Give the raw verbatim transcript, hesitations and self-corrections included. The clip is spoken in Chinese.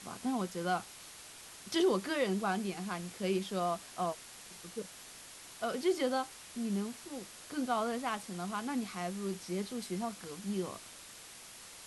吧。但我觉得这是我个人观点哈，你可以说哦不对，呃我就觉得你能付更高的价钱的话，那你还不如直接住学校隔壁了。